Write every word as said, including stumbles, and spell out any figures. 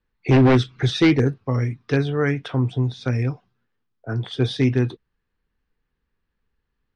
He was preceded by Desiree Thompson Sale and succeeded